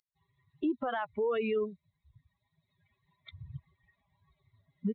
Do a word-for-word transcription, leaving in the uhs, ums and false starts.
E para apoio